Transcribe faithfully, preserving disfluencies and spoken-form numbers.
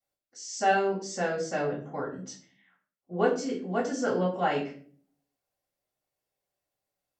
So, so, so important. What do what does it look like